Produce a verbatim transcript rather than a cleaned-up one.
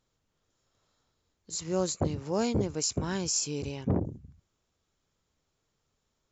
звездные войны восьмая серия